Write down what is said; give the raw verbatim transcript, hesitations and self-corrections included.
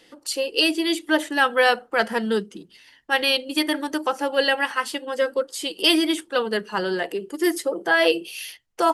হচ্ছে এই জিনিসগুলো আসলে আমরা প্রাধান্য দিই। মানে নিজেদের মধ্যে কথা বললে আমরা হাসি মজা করছি, এই জিনিসগুলো আমাদের ভালো লাগে, বুঝেছো? তাই